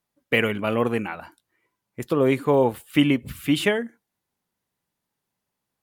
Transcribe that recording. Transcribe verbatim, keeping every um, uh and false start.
pero el valor de nada. Esto lo dijo Philip Fisher.